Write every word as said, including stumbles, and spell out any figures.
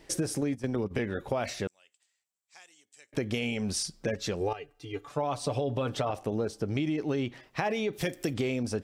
This leads into a bigger question. Like, how do you pick the games that you like? Do you cross a whole bunch off the list immediately? How do you pick the games that